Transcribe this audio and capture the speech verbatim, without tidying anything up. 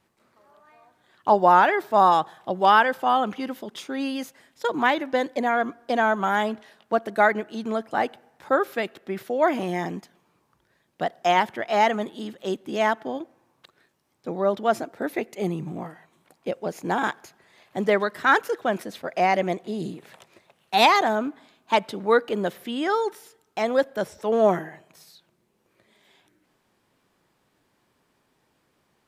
A waterfall, a waterfall and beautiful trees. So it might have been in our, in our mind what the Garden of Eden looked like, perfect beforehand. But after Adam and Eve ate the apple, the world wasn't perfect anymore. It was not. And there were consequences for Adam and Eve. Adam had to work in the fields and with the thorns.